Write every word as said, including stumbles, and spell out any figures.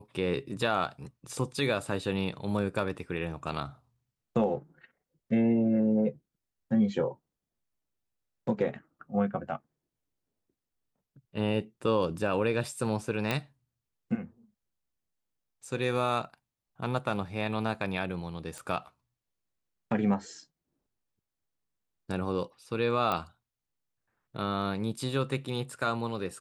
オッケー。じゃあ、そっちが最初に思い浮かべてくれるのかな。そう。えー、何にしよう。OK。思い浮かべた。えーっと、じゃあ俺が質問するね。うん。それは、あなたの部屋の中にあるものですか？あります。なるほど。それは、あー日常的に使うものです